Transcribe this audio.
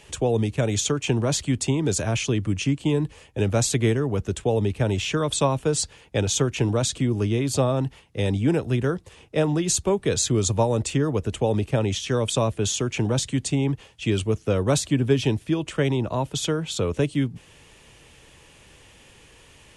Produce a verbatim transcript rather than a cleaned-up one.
Tuolumne County Search and Rescue Team is Ashley Bujikian, an investigator with the Tuolumne County Sheriff's Office and a search and rescue liaison and unit leader, and Lee Spokus, who is a volunteer with the Tuolumne County Sheriff's Office Search and Rescue Team. She is with the Rescue Division Field Training Officer. So thank you.